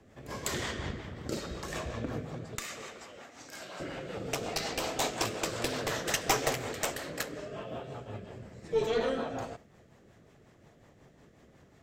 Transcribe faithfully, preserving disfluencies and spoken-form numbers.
Go Tiger!